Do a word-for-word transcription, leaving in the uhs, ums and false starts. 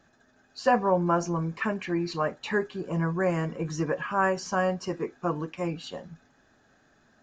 Several Muslim countries like Turkey and Iran exhibit high scientific publication.